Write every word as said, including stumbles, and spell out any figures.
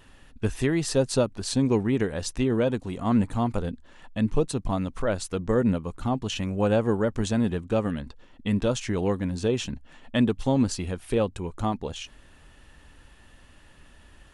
The theory sets up the single reader as theoretically omnicompetent and puts upon the press the burden of accomplishing whatever representative government, industrial organization, and diplomacy have failed to accomplish.